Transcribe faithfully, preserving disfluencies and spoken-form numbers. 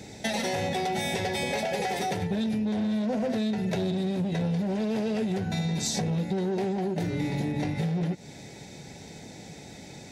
Ben